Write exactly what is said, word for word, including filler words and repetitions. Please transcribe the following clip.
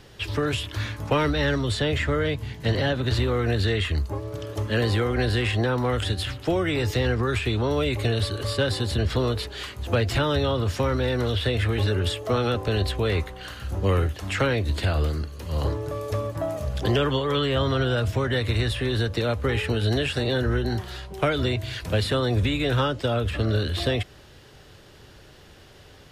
First farm animal sanctuary and advocacy organization. And as the organization now marks its fortieth anniversary, one way you can assess its influence is by tallying all the farm animal sanctuaries that have sprung up in its wake, or trying to tally them all. A notable early element of that four-decade history is that the operation was initially underwritten partly by selling vegan hot dogs from the sanctuary.